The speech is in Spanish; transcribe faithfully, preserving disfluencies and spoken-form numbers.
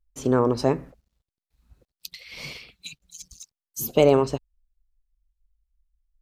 Si no, no sé. Esperemos.